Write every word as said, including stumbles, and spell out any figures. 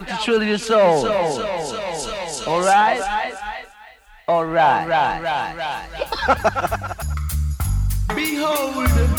control your soul. Alright? Alright. Behold